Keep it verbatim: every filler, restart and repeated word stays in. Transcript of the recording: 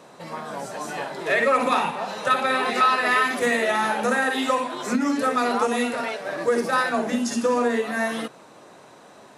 Eccolo qua, sta per arrivare anche Andrea Rigo, l'ultramaratoneta, quest'anno vincitore in